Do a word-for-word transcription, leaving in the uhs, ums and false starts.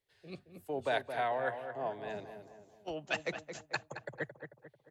Fullback power. Oh man. Fullback power.